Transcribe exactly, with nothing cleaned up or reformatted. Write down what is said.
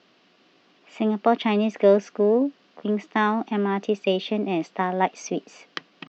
Singapore Chinese Girls' School Queenstown M R T Station and Starlight Suites